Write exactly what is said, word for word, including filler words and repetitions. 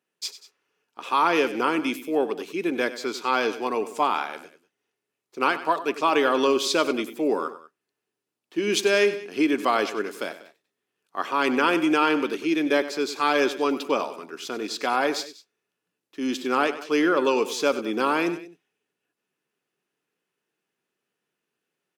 A high of ninety-four with a heat index as high as one oh five. Tonight, partly cloudy, our low seventy-four. Tuesday, a heat advisory in effect. Our high ninety-nine with a heat index as high as one twelve under sunny skies. Tuesday night, clear, a low of seventy-nine.